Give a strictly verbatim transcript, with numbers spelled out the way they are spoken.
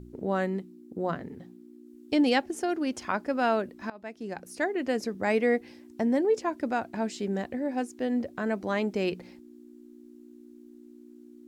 one one. In the episode, we talk about how Becky got started as a writer, and then we talk about how she met her husband on a blind date.